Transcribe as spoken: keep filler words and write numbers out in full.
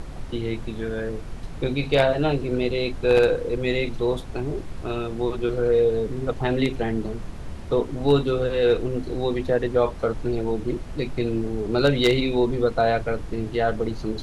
ये है कि जो है, क्योंकि क्या है ना कि मेरे एक मेरे एक दोस्त हैं, अ, वो जो है मतलब फैमिली फ्रेंड हैं। तो वो जो है उन वो बेचारे जॉब करते हैं वो भी, लेकिन मतलब यही वो भी बताया करते हैं कि यार बड़ी समस्या